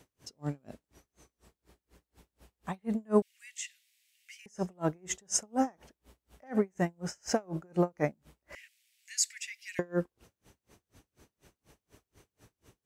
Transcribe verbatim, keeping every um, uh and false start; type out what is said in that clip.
this ornament. I didn't know which piece of luggage to select. Everything was so good looking. This particular